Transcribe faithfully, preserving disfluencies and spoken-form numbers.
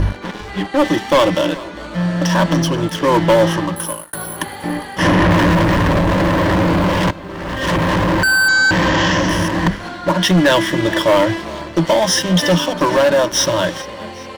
You probably thought about it. What happens when you throw a ball from a car? Watching now from the car, the ball seems to hover right outside.